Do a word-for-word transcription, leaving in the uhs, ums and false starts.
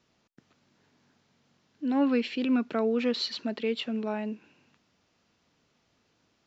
новые фильмы про ужасы смотреть онлайн